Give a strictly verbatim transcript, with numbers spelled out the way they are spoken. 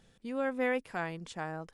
You are very kind, child.